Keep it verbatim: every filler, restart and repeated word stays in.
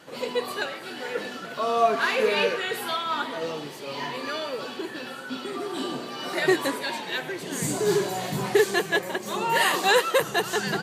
It's not even written. Oh shit. I hate this song. I love this song. I know. We have this discussion every time. Oh.